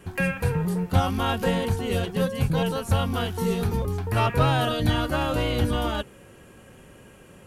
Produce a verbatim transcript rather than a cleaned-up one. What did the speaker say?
Kama beti ajoti kata sama chiemo kaparo nyaga wino